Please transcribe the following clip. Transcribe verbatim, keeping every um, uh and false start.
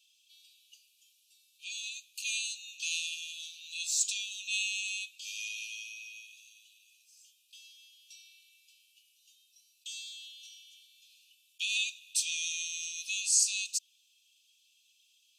Back to the city.